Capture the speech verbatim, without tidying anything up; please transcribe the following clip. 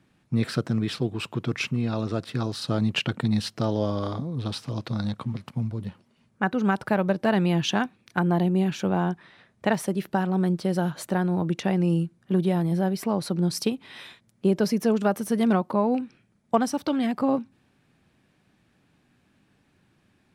nech sa ten výsluh uskutoční, ale zatiaľ sa nič také nestalo a zastalo to na nejakom mŕtvom bode. Matúš, matka Roberta Remiáša, Anna Remiášová, teraz sedí v parlamente za stranu Obyčajní ľudia a nezávislé osobnosti. Je to síce už dvadsaťsedem rokov. Ona sa v tom nejako